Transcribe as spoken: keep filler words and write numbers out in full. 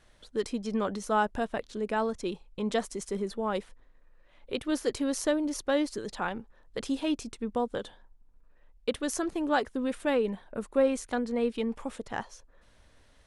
that he did not desire perfect legality, in justice to his wife. It was that he was so indisposed at the time that he hated to be bothered. It was something like the refrain of Gray's Scandinavian Prophetess.